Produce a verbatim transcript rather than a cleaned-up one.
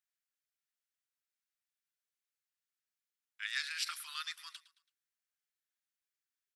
Aí a gente está falando enquanto